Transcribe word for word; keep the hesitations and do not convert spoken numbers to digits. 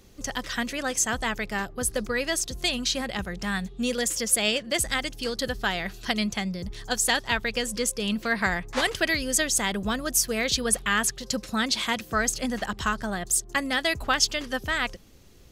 to a country like South Africa was the bravest thing she had ever done. Needless to say, this added fuel to the fire, pun intended, of South Africa's disdain for her. One Twitter user said one would swear she was asked to plunge headfirst into the apocalypse. Another questioned the fact